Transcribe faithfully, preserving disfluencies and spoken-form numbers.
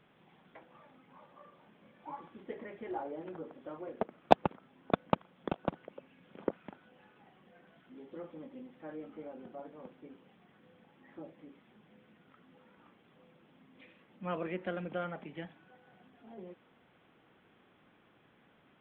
¿Tú se cree que la vida ni puta huevo? Y eso es lo que me tienes caliente, Gabriel Vargas, sí. Sí. Ma, ¿por qué está la mitad de la natilla? Ay,